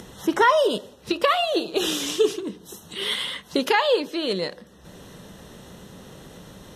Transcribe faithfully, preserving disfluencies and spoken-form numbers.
Fica aí, fica aí. Fica aí, filha.